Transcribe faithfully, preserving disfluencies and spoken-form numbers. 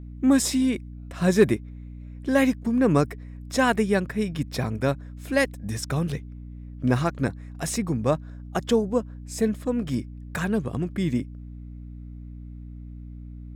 ꯃꯁꯤ ꯊꯥꯖꯗꯦ! ꯂꯥꯏꯔꯤꯛ ꯄꯨꯝꯅꯃꯛ ꯆꯥꯗ ꯌꯥꯡꯈꯩꯒꯤ ꯆꯥꯡꯗ ꯐ꯭ꯂꯦꯠ ꯗꯤꯁꯀꯥꯎꯟꯠ ꯂꯩ꯫ ꯅꯍꯥꯛꯅ ꯑꯁꯤꯒꯨꯝꯕ ꯑꯆꯧꯕ ꯁꯦꯟꯐꯝꯒꯤ ꯀꯥꯟꯅꯕ ꯑꯃ ꯄꯤꯔꯤ꯫